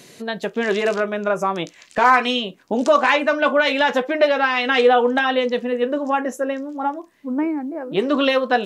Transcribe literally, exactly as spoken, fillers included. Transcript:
అని చెప్పిండు వీరబ్రహ్మేంద్ర స్వామి. కానీ ఇంకో కాగితంలో కూడా ఇలా చెప్పిండు కదా ఆయన, ఇలా ఉండాలి అని చెప్పింది ఎందుకు పాటిస్తలేము మనము? ఉన్నాయండి, ఎందుకు లేవు తల్లి?